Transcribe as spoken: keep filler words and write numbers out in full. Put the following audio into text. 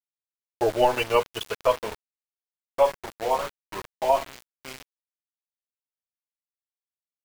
for warming up, just a cup of, cup of water or pot.